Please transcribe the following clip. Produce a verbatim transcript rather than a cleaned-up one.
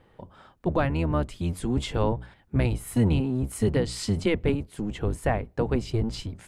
不管你有没有踢足球，每四年一次的世界杯足球赛都会掀起